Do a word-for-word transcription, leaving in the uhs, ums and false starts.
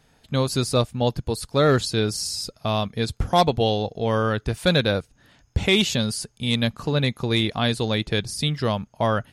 diagnosis of multiple sclerosis um, is probable or definitive, patients in a clinically isolated syndrome are